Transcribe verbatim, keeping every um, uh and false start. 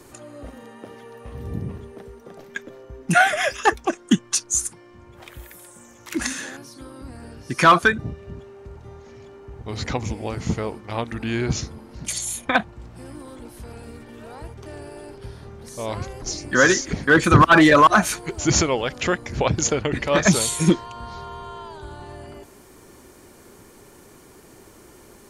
you, just... you comfy? Most comfortable I've felt in a hundred years. Oh, it's, you ready? You ready for the ride of your life? Is this an electric? Why is that no car sound?